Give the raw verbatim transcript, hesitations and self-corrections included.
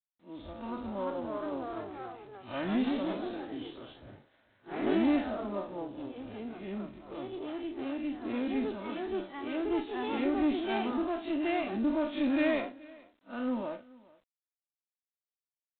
ఎందుకు వచ్చింది